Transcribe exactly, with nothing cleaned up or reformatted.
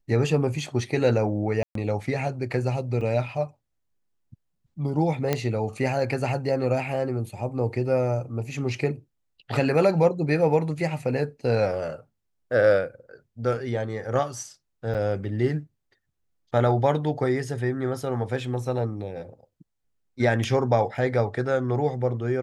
يا باشا ما فيش مشكلة، لو يعني لو في حد كذا حد رايحها نروح ماشي. لو في حد كذا حد يعني رايحة يعني من صحابنا وكده ما فيش مشكلة. وخلي بالك برضو بيبقى برضو في حفلات آه، آه، ده يعني رقص آه، بالليل. فلو برضو كويسة فاهمني مثلا وما فيهاش مثلا آه، يعني شوربة أو حاجة أو كده نروح برضو. إيه